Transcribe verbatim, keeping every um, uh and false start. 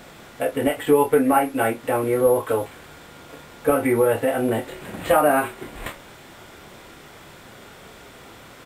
at the next open mic night down your local. Gotta be worth it, hasn't it? Ta-da!